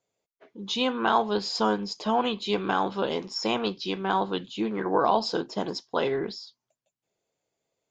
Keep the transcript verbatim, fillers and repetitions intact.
Giammalva's sons Tony Giammalva and Sammy Giammalva Junior were also tennis players.